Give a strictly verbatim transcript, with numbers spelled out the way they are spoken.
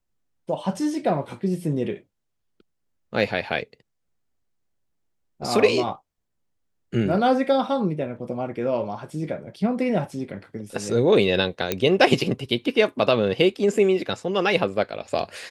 とはちじかんは確実に寝る。はいはいはい。それ、まあ、うん、ななじかんはんみたいなこともあるけど、まあはちじかんだ。基本的にははちじかん確実に寝る。すごいね。なんか、現代人って結局やっぱ多分平均睡眠時間そんなないはずだからさ、